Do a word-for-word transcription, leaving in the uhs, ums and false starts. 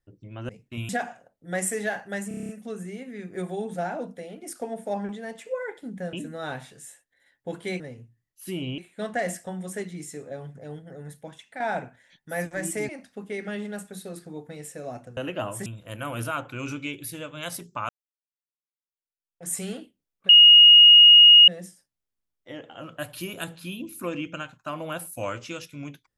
assim, mas assim, Já, mas você já, mas inclusive eu vou usar o tênis como forma de networking também, você não achas? Porque, bem, sim, o que acontece? Como você disse, é um, é um, é um esporte caro, mas vai sim, ser, porque imagina as pessoas que eu vou conhecer lá é também. legal. Você- Sim, é, não, exato. Eu joguei, você já conhece pá? Sim, conheço. É, a- aqui, aqui em Floripa, na capital, não é forte. Eu acho que muito